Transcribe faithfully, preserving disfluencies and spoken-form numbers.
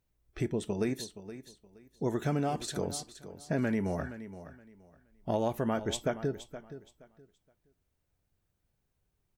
people's beliefs, overcoming obstacles, and many more. I'll offer my perspective